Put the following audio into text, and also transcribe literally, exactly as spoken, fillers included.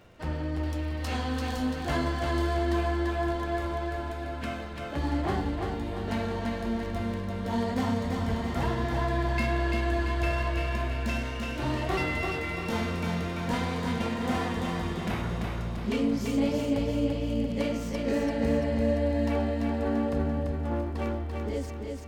You say this girl, this, this